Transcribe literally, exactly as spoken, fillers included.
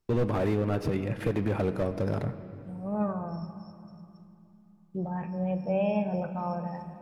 तो भारी होना चाहिए, फिर भी हल्का होता जा रहा। हाँ, भरने पे हल्का हो रहा है।